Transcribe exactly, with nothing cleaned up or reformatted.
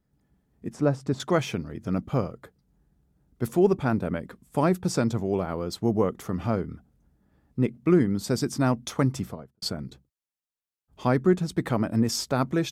It's less discretionary than a perk. Before the pandemic, five percent of all hours were worked from home. Nick Bloom says it's now twenty-five percent. Hybrid has become an established